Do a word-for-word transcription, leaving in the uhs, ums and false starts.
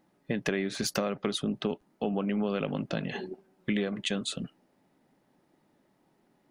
Entre ellos estaba el presunto homónimo de la montaña, William Johnson.